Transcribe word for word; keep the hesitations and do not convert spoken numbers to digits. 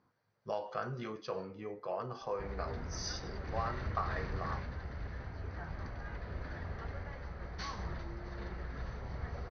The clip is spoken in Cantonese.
落緊要仲要趕去牛池灣大欖